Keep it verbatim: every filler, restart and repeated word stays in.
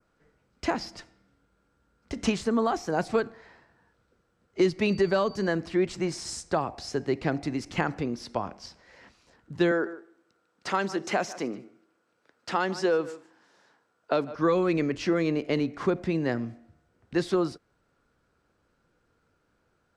test, to teach them a lesson. That's what is being developed in them through each of these stops that they come to, these camping spots. They're times of testing, times of, of growing and maturing and, and equipping them. This was